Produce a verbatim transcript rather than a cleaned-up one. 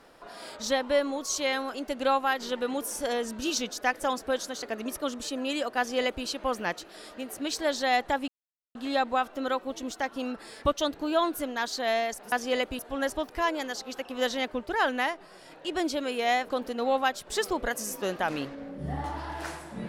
żeby móc się integrować, żeby móc zbliżyć tak, całą społeczność akademicką, żebyśmy mieli okazję lepiej się poznać. Więc myślę, że ta Wigilia była w tym roku czymś takim początkującym nasze okazje lepiej wspólne spotkania, nasze jakieś takie wydarzenia kulturalne i będziemy je kontynuować przy współpracy ze studentami.